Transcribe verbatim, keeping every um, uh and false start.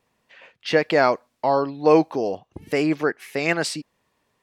check out our local favorite fantasy